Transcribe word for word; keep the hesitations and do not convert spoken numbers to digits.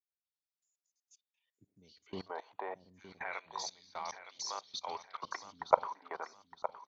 Ich möchte Herrn Kommissar Diemann ausdrücklich gratulieren.